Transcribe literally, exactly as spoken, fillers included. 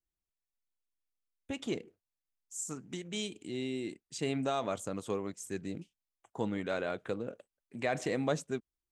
Peki s- bir, bir e, şeyim daha var sana sormak istediğim konuyla alakalı. Gerçi en başta